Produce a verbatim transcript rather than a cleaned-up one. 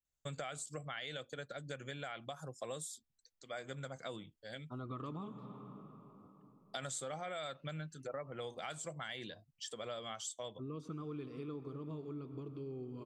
وانت عايز تروح مع عيله وكده تأجر فيلا على البحر وخلاص، تبقى جامده معاك قوي، فاهم. انا اجربها. انا الصراحه لا اتمنى انت تجربها لو عايز تروح مع عيله، مش تبقى لا مع اصحابك. خلاص انا اقول للعيله واجربها واقول لك برضو